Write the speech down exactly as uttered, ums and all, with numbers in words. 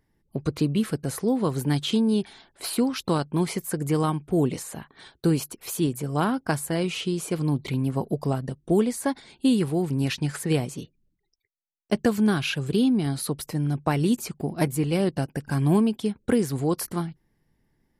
употребив это слово в значении «все, что относится к делам полиса», то есть все дела, касающиеся внутреннего уклада полиса и его внешних связей. Это в наше время, собственно, политику отделяют от экономики, производства,